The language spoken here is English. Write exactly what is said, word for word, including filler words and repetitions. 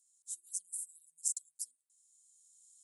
She wasn't afraid of Miss Thompson.